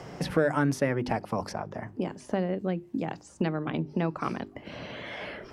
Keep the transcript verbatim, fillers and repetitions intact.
It's for unsavvy tech folks out there. Yes, that it, like, yes, never mind. No comment.